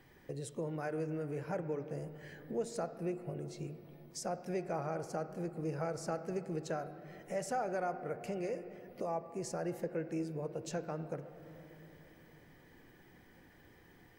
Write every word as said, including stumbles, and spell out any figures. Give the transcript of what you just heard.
जिसको हम आयुर्वेद में विहार बोलते हैं, वो सात्विक होनी चाहिए। सात्विक आहार, सात्विक विहार, सात्विक विचार, ऐसा अगर आप रखेंगे तो आपकी सारी फैकल्टीज़ बहुत अच्छा काम करती